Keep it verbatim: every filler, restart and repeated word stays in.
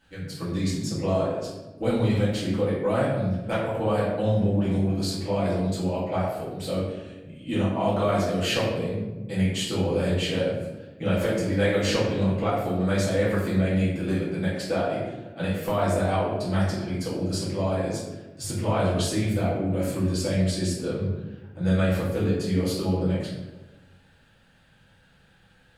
from decent suppliers. When we eventually got it right, and that required onboarding all of the suppliers onto our platform. So, you know, our guys go shopping in each store, the head chef, you know, effectively they go shopping on a platform and they say everything they need delivered the next day, and it fires that out automatically to all the suppliers. The suppliers receive that order through the same system, and then they fulfill it to your store the next